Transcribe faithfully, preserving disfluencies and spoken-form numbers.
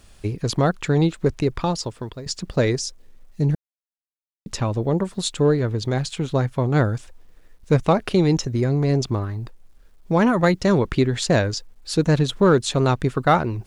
As Mark journeyed with the apostle from place to place and heard him tell the wonderful story of his master's life on earth, the thought came into the young man's mind, why not write down what Peter says, so that his words shall not be forgotten?